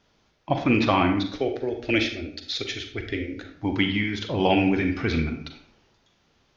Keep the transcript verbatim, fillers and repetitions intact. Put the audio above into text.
Oftentimes, corporal punishment, such as whipping, will be used along with imprisonment.